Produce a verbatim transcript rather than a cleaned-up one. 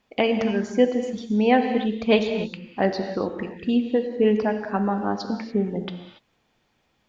Er interessierte sich mehr für die Technik, also für Objektive, Filter, Kameras und Filmmittel.